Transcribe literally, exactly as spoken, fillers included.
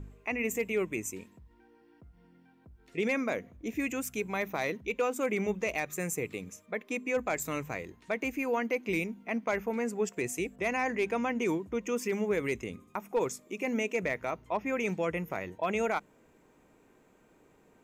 and reset your P C. Remember, if you choose keep my file, it also remove the apps and settings, but keep your personal file. But if you want a clean and performance boost P C, then I will recommend you to choose remove everything. Of course, you can make a backup of your important file on your